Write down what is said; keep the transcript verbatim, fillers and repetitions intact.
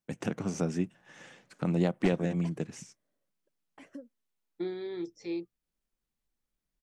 meter cosas así, es cuando ya pierde mi interés. Mm, sí.